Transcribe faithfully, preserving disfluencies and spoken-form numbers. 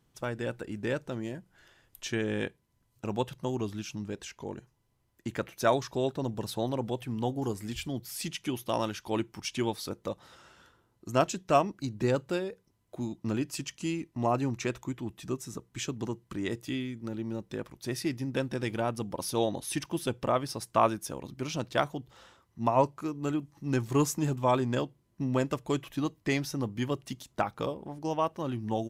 Това е идеята. Идеята ми е, че работят много различно двете школи. И като цяло школата на Барселона работи много различно от всички останали школи почти в света. Значи там идеята е, нали, всички млади момчета, които отидат, се запишат, бъдат приети, нали, минат тези процеси, един ден те да играят за Барселона. Всичко се прави с тази цел. Разбираш, на тях от малка, нали, от невръстни едва ли не, от момента, в който отидат, те им се набиват тики-така в главата, нали, много